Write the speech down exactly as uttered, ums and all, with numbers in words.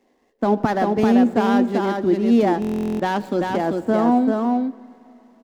Então, parabéns, então, parabéns à diretoria da associação, da associação